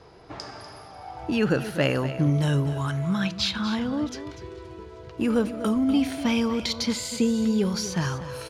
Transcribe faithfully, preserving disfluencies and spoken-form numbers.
You have failed no one, my child. You have only failed to see yourself.